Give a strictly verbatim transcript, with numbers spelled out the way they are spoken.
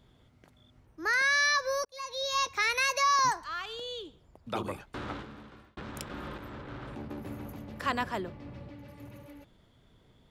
माँ भूख लगी है, खाना दो। आई। दाल भैया। खाना खा लो।